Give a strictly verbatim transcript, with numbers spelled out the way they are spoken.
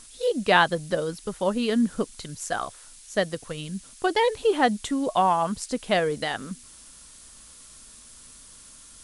"He gathered those before he unhooked himself," said the Queen, "for then he had two arms to carry them."